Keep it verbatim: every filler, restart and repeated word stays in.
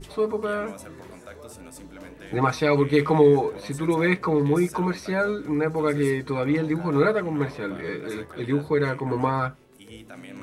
su época. No hacer por contacto, sino simplemente... Demasiado, porque es como, si tú lo ves como muy comercial, una época que todavía el dibujo no era tan comercial, el, el dibujo era como más